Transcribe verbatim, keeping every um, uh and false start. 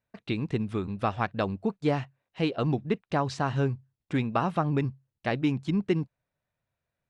phát triển thịnh vượng và hoạt động quốc gia, hay ở mục đích cao xa hơn, truyền bá văn minh, cải biên chính tinh.